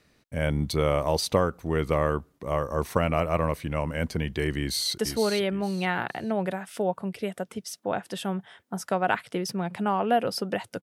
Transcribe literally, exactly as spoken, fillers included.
And uh, I'll start with our, our, our friend, I, I don't know if you know him, Anthony Davies. Det svåra är många, några få konkreta tips på eftersom man ska vara aktiv i så många kanaler och så brett och